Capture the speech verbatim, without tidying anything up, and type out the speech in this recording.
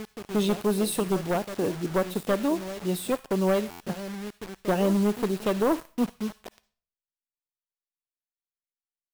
que j'ai posé sur des boîtes, des boîtes cadeaux, bien sûr, pour Noël. Il n'y a rien de mieux que les cadeaux.